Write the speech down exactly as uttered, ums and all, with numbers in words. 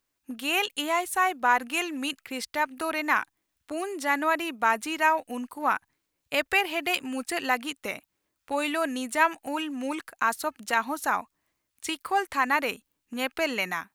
ᱜᱮᱞ ᱮᱭᱟᱭ ᱥᱟᱭ ᱵᱟᱨᱜᱮᱞ ᱢᱤᱛ ᱠᱷᱨᱤᱥᱴᱟᱵᱫᱚ ᱨᱮᱱᱟᱜ ᱯᱩᱱ ᱡᱟᱱᱩᱣᱟᱨᱤ ᱵᱟᱡᱤ ᱨᱟᱣ ᱩᱱᱠᱩᱣᱟᱜ ᱮᱯᱮᱨᱦᱮᱰᱮᱡ ᱢᱩᱪᱟᱹᱫ ᱞᱟᱹᱜᱤᱫᱛᱮ ᱯᱳᱭᱞᱳ ᱱᱤᱡᱟᱢᱼᱩᱞᱼᱢᱩᱞᱠ ᱟᱥᱚᱯ ᱡᱟᱦ ᱥᱟᱣ ᱪᱤᱠᱷᱚᱞ ᱛᱷᱟᱱᱟ ᱨᱮᱭ ᱧᱮᱯᱮᱞ ᱞᱮᱱᱟ ᱾